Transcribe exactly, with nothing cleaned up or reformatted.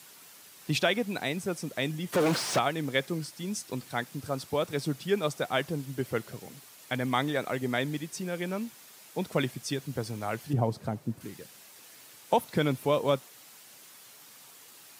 Die steigenden Einsatz- und Einlieferungszahlen im Rettungsdienst und Krankentransport resultieren aus der alternden Bevölkerung, einem Mangel an Allgemeinmedizinerinnen und qualifiziertem Personal für die Hauskrankenpflege. Oft können vor Ort